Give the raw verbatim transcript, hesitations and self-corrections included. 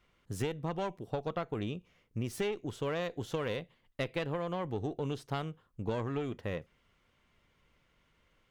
জেদ-ভাবৰ পোষকতা কৰি নিচেই ওচৰে ওচৰে একেধৰণৰ বহু অনুষ্ঠান গঢ় লৈ উঠে।